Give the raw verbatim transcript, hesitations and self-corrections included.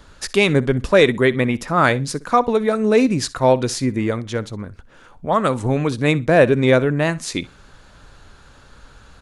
This game had been played a great many times. A couple of young ladies called to see the young gentleman, one of whom was named Bed and the other Nancy.